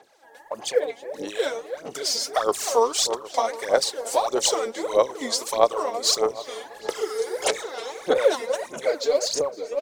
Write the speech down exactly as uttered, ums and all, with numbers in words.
I'm Channing. Yeah, this is our first podcast, father-son duo. He's the father, I'm the son. You got just something.